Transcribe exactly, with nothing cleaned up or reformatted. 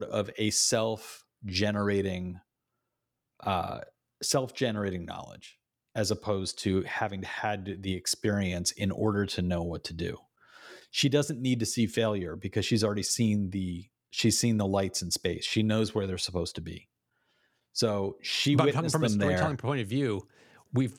of a self-generating, uh, self-generating knowledge, as opposed to having had the experience in order to know what to do. She doesn't need to see failure because she's already seen the, she's seen the lights in space. She knows where they're supposed to be. So she but witnessed from them a storytelling there. Point of view, we've